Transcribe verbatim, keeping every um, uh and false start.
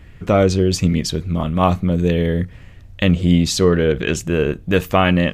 He meets with Mon Mothma there, and he sort of is the, the finance